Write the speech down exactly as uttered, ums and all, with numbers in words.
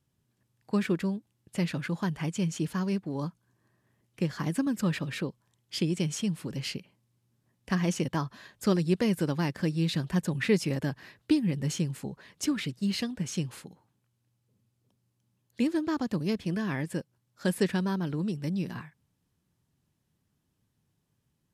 郭树忠在手术换台间隙发微博，给孩子们做手术是一件幸福的事。他还写道，做了一辈子的外科医生，他总是觉得病人的幸福就是医生的幸福。临汾爸爸董月平的儿子和四川妈妈卢敏的女儿